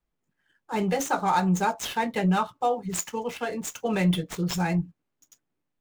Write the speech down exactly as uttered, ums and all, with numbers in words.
Ein besserer Ansatz scheint der Nachbau historischer Instrumente zu sein.